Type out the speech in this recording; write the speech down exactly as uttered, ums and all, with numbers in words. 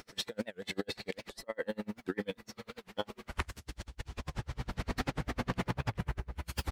We're just gonna manage the risk here. Start in three minutes.